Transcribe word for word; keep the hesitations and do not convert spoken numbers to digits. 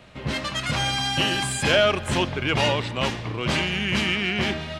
И сердцу тревожно в груди